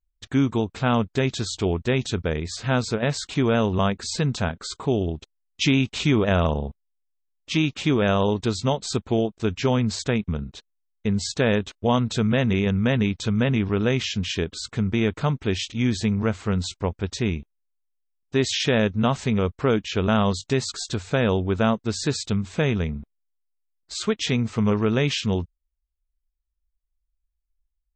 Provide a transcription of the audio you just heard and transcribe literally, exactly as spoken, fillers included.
Google Cloud Datastore database has a S Q L-like syntax called G Q L. G Q L does not support the join statement. Instead, one-to-many and many-to-many relationships can be accomplished using reference property. This shared nothing approach allows disks to fail without the system failing. Switching from a relational